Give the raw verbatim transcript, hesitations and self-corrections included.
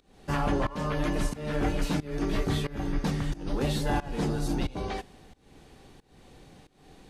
How long I could stare at your picture and wish that it was me.